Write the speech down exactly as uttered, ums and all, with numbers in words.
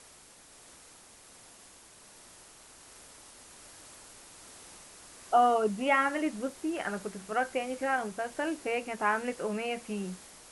اه دي عملت، بصي انا كنت اتفرجت يعني كده على مسلسل، فهي كانت عملت اغنية فيه.